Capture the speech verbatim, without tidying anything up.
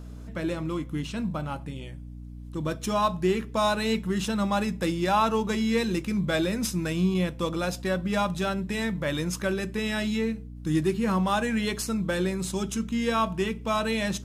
पहले हम लोग इक्वेशन बनाते हैं। तो बच्चों आप देख पा रहे हैं इक्वेशन हमारी तैयार हो गई है, लेकिन बैलेंस नहीं है। तो अगला स्टेप भी आप जानते हैं, बैलेंस कर लेते हैं। आइए, तो ये देखिए हमारी रिएक्शन बैलेंस हो चुकी है। आप देख पा रहे हैं